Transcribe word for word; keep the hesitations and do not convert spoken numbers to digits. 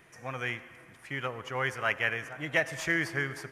One of the few little joys that I get is you get to choose who